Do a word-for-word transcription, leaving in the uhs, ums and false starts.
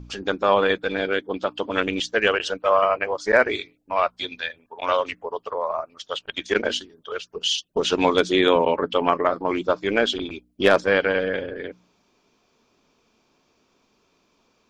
Hemos intentado de tener contacto con el Ministerio, haber intentado negociar y no atienden por un lado ni por otro a nuestras peticiones, y entonces pues pues hemos decidido retomar las movilizaciones y, y hacer... Eh,